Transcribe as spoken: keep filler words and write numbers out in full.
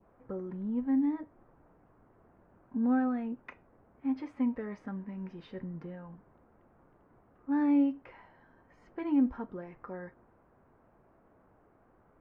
believe in it. More like, I just think there are some things you shouldn't do. Like spitting in public or